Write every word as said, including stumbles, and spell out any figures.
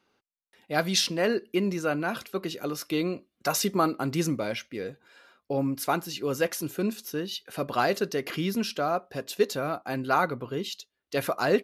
Ja, wie schnell in dieser Nacht wirklich alles ging, das sieht man an diesem Beispiel. Um zwanzig Uhr sechsundfünfzig verbreitet der Krisenstab per Twitter einen Lagebericht, der für all